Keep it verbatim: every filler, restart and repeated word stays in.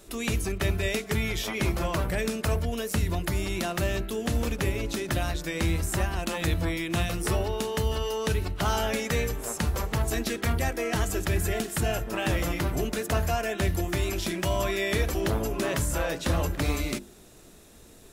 Tu îți întinde greșit-o, că într-o bună zi vom fi alături de cei dragi de seară până în zori. Haideți să începem chiar de astăzi veseli să trăim, umpleți paharele cu vin și-n voie bună să ciocnim.